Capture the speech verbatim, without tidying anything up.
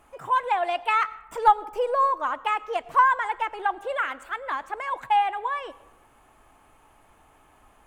โคตรเลวเลยแกลงที่ลูกเหรอแกเกลียดพ่อมาแล้วแกไปลงที่หลานฉันเหรอฉันไม่โอเคนะเว้ย